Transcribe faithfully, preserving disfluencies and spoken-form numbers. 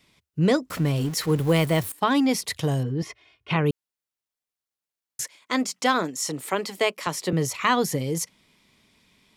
Milkmaids would wear their finest clothes, carry and dance in front of their customers' houses